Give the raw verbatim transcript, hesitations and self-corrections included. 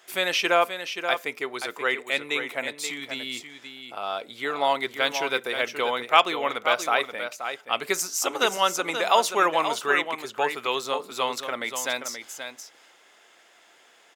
finish it up. Finish it up. I think it was I a great was ending, kind of to the, to the uh, year-long uh, adventure year that they had going. They probably, had going. One of the best, I think. Best, I think. Uh, because some uh, because of the ones, I mean, the Elsewhere one was great because both of those zones kind of made sense.